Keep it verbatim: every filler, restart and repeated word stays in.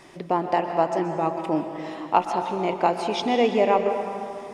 Բանտարկված են Բաքվում։ Արցախի ներկայացուցիչները եռաբաց